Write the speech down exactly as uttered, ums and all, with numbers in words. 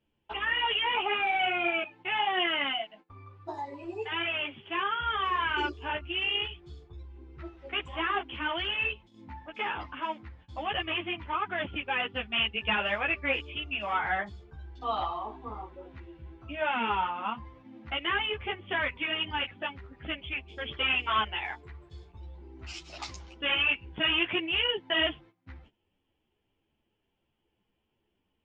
Oh, yay! Good. Nice job, Puggy. Good job, Kelly. Look at how what amazing progress you guys have made together. What a great team you are. Oh. Yeah. And now you can start doing like some tricks and treats for staying on there. So you, so you can use this